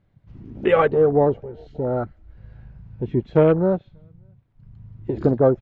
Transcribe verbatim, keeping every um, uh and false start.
the idea was was uh, as you turn this, it's going to go